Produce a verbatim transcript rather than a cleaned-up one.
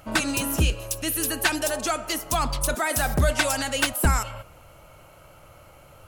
in this hit. This is the time that I drop this bomb. Surprise, I brought you another hit song.